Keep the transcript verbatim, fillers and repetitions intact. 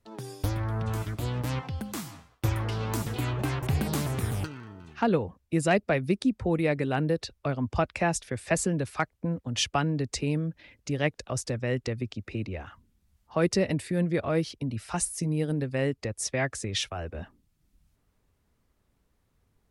Hallo, ihr seid bei Wikipedia gelandet, eurem Podcast für fesselnde Fakten und spannende Themen direkt aus der Welt der Wikipedia. Heute entführen wir euch in die faszinierende Welt der Zwergseeschwalbe.